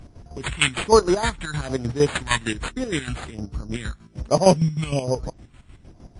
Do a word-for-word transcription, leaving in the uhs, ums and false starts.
which came shortly after having this lovely experience in Premiere. Oh no!